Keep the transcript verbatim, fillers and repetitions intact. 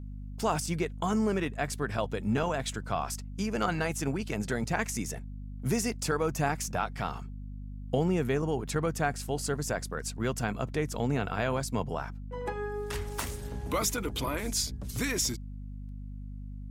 Plus, you get unlimited expert help at no extra cost, even on nights and weekends during tax season. Visit TurboTax dot com. Only available with TurboTax full-service experts. Real-time updates only on iOS mobile app. Busted appliance? This is